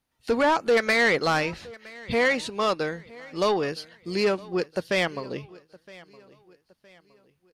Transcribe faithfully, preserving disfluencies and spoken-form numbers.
Throughout their married life, Harry's mother, Lois, lived with the family.